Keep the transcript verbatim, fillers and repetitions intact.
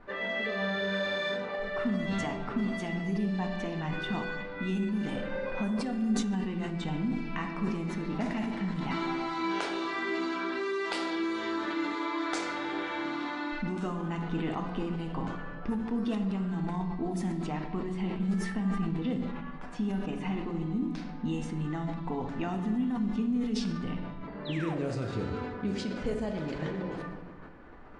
쿵짝 느린 박자에 맞춰 옛 노래 번지없는 주말을 연주하는 아코디언 소리가 가득합니다. 무거운 악기를 어깨에 메고 돋보기 안경 넘어 오선지 악보를 살피는 수강생들은 지역에 살고 있는 예순이 넘고 여든을 넘긴 어르신들. 일흔여섯이요. 육십세 살입니다.